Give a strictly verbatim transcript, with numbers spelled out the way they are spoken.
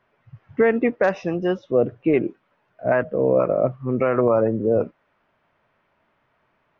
Twenty passengers were killed and over a hundred were injured.